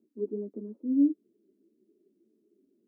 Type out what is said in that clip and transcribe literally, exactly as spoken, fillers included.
Would you like a messenger?